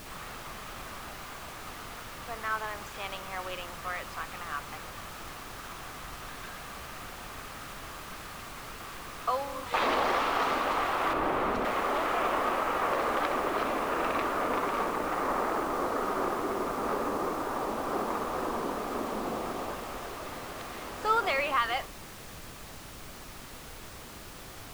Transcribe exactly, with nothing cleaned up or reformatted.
But now that I'm standing here waiting for it, it's not gonna happen. Oh, so there you have it.